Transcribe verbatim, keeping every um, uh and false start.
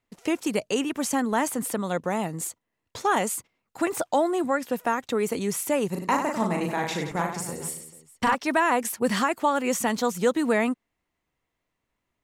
fifty to eighty percent less than similar brands. Plus, Quince only works with factories that use safe and ethical manufacturing practices. Pack your bags with high-quality essentials you'll be wearing